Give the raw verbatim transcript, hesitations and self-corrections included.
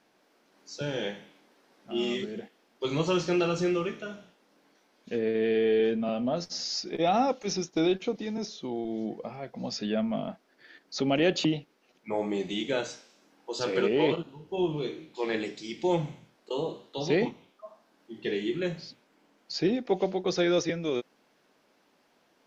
Sí. Y pues no sabes qué andar haciendo ahorita. Eh, nada más. eh, ah, pues este, de hecho tiene su. Ah, ¿cómo se llama? Su mariachi. No me digas. O sea, pero todo el Sí, grupo, güey, con el equipo, todo, todo sí, increíble. sí, poco a poco se ha ido haciendo.